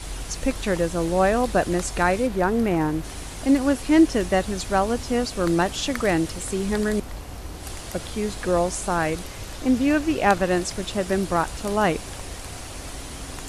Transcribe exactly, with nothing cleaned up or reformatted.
is pictured as a loyal but misguided young man, and it was hinted that his relatives were much chagrined to see him remain on the accused girl's side in view of the evidence which had been brought to light.